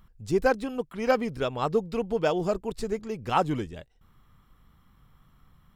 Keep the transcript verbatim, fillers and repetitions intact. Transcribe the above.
জেতার জন্য ক্রীড়াবিদরা মাদকদ্রব্য ব্যবহার করছে দেখলেই গা জ্বলে যায়।